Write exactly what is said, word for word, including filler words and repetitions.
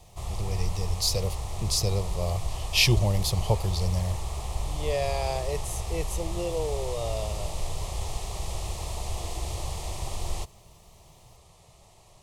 the way they did, instead of instead of uh, shoehorning some hookers in there. Yeah, it's it's a little. Uh